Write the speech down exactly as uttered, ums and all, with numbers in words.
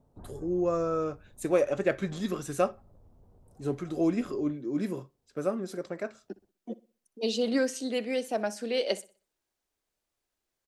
Trop... Euh... C'est quoi? En fait, il n'y a plus de livres, c'est ça? Ils ont plus le droit au livre, au, au livre? C'est pas ça, mille neuf cent quatre-vingt-quatre? Mais j'ai lu aussi le début et ça m'a saoulé. Est-ce